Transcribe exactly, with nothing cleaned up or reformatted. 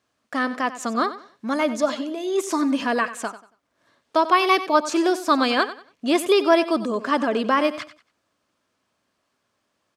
कामकाजसँग मलाई जहिल्यै सन्देह लाग्छ। तपाईँलाई पछिल्लो समय यसले गरेको धोखाधडीबारे थाहा